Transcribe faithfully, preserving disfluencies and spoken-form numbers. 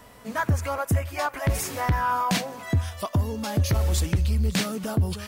Nothing's gonna take your place now. For all my trouble, so you give me joy double.